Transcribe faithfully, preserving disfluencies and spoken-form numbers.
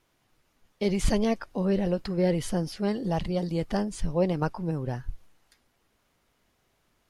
Erizainak ohera lotu behar izan zuen larrialdietan zegoen emakume hura.